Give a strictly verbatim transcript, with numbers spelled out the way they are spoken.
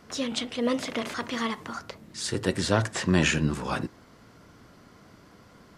Dit un gentleman se doit frapper à la porte. C'est exact, mais je ne vois